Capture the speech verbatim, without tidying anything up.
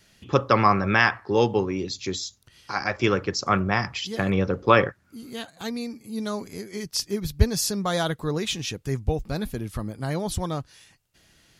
put them on the map globally is just, I feel like it's unmatched yeah. to any other player. Yeah, I mean, you know, it, it's it's been a symbiotic relationship. They've both benefited from it. And I almost want to